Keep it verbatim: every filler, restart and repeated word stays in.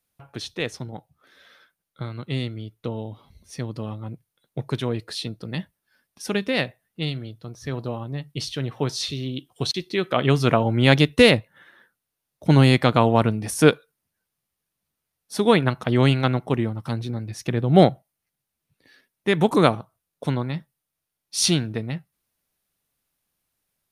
アップして、その、あの、エイミーとセオドアが屋上へ行くシーンとね。それで、エイミーとセオドアはね、一緒に星星というか夜空を見上げて、この映画が終わるんです。すごいなんか余韻が残るような感じなんですけれども、で、僕がこのね、シーンでね